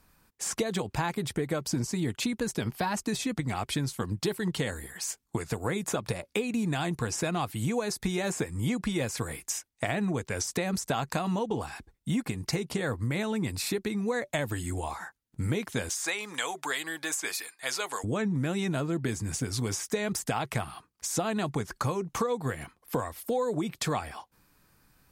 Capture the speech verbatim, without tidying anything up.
Schedule package pickups and see your cheapest and fastest shipping options from different carriers, with rates up to eighty-nine percent off U S P S and U P S rates. And with the Stamps dot com mobile app, you can take care of mailing and shipping wherever you are. Make the same no-brainer decision as over one million other businesses with Stamps dot com. Sign up with code PROGRAM for a four-week trial.